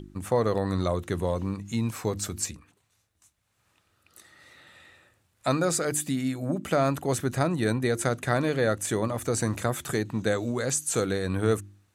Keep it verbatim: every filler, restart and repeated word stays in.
und Forderungen laut geworden, ihn vorzuziehen. Anders als die E U plant Großbritannien derzeit keine Reaktion auf das Inkrafttreten der U S-Zölle in Höhe